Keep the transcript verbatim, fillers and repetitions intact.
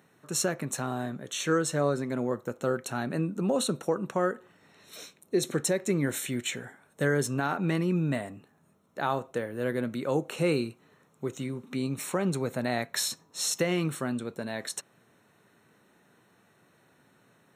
the second time. It sure as hell isn't going to work the third time. And the most important part is protecting your future. There is not many men out there that are going to be okay with you being friends with an ex, staying friends with an ex.